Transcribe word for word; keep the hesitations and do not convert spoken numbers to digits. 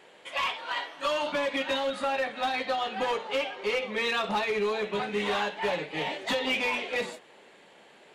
दो packet down सारे flight on board, एक एक मेरा भाई रोए बंदी याद करके चली गई इस